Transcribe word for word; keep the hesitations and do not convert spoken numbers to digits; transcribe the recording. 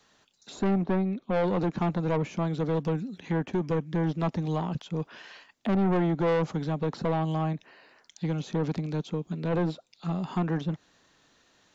Same thing, all other content that I was showing is available here too, but there's nothing locked. So anywhere you go, for example, Excel Online, you're going to see everything that's open. That is uh, hundreds and